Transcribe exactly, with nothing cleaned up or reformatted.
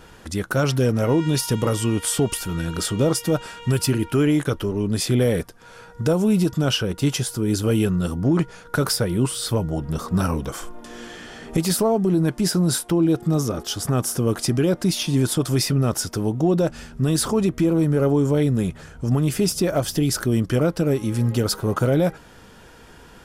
где каждая народность образует собственное государство на территории, которую населяет. Да выйдет наше Отечество из военных бурь, как союз свободных народов». Эти слова были написаны сто лет назад, шестнадцатого октября тысяча девятьсот восемнадцатого года, на исходе Первой мировой войны, в манифесте австрийского императора и венгерского короля